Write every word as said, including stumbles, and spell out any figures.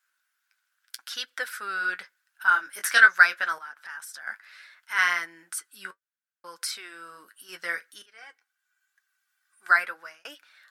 keep the food, um, it's going to ripen a lot faster. And you will to either eat it right away